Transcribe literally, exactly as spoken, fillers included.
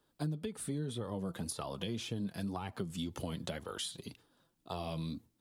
And the big fears are over consolidation and lack of viewpoint diversity. Um,